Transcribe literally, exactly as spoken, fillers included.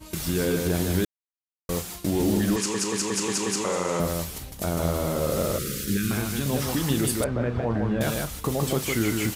d'y arriver. Ou Willow il a bien enfoui, mais il n'ose pas le mettre en lumière. Comment toi tu